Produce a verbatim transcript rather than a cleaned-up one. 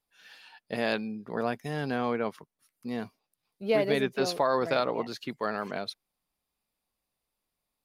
And we're like, eh, no, we don't. Yeah. Yeah. We've made it this far without right, it. We'll yeah. just keep wearing our mask.